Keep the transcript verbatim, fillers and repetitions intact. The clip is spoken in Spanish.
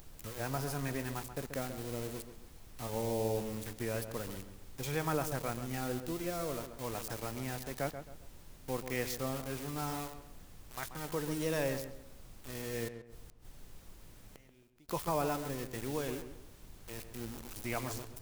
Además esa me viene más cerca, yo a veces hago actividades por allí. Eso se llama la serranía del Turia o la, o la serranía seca, porque son, es una, más que una cordillera, es eh, el pico Jabalambre de Teruel, es, digamos,